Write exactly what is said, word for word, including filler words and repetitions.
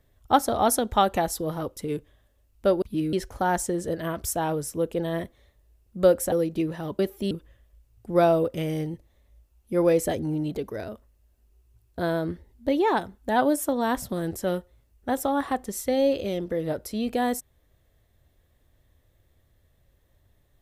Also, also podcasts will help too. But with you, these classes and apps that I was looking at, books that really do help with you grow in your ways that you need to grow. Um, but yeah, that was the last one. So that's all I had to say and bring up to you guys.